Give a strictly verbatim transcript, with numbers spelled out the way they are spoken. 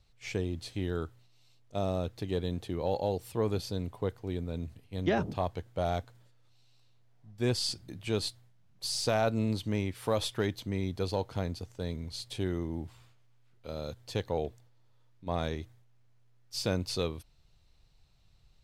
shades here uh, to get into. I'll, I'll throw this in quickly and then hand yeah. the topic back. This just saddens me, frustrates me, does all kinds of things to uh, tickle my sense of